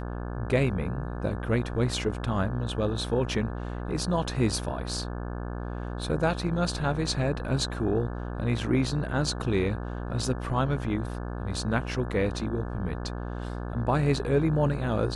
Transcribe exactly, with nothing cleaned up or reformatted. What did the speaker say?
Gaming, the great waster of time as well as fortune, is not his vice, so that he must have his head as cool and his reason as clear as the prime of youth and his natural gaiety will permit, and by his early morning hours